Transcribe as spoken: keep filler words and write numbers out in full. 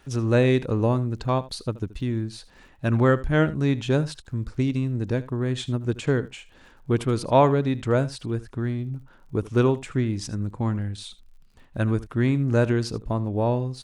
laid along the tops of the pews, and were apparently just completing the decoration of the church, which was already dressed with green, with little trees in the corners, and with green letters upon the walls,